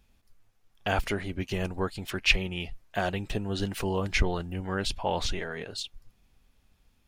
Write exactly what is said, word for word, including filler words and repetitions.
After he began working for Cheney, Addington was influential in numerous policy areas.